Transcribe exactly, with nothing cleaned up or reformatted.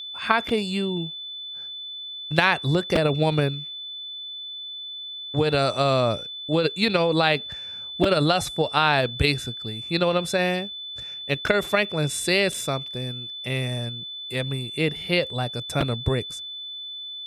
how can you not look at a woman with a, uh, with, you know, like with a lustful eye, basically? You know what I'm saying? And Kirk Franklin said something, and I mean, it hit like a ton of bricks.